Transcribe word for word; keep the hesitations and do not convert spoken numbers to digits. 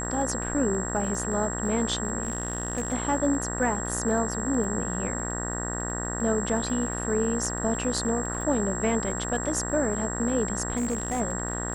does approve by his loved mansionry, that the heaven's breath smells wooingly here. No jutty, frieze, buttress, nor coign of vantage, but this bird hath made his pendant bed,